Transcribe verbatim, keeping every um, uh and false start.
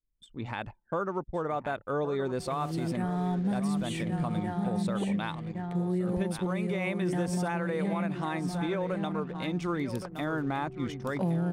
We had heard a report about that earlier this offseason. That suspension coming full circle now. The Pitt spring game is this Saturday at one at Heinz Field. A number of injuries as Aaron Matthews, Drake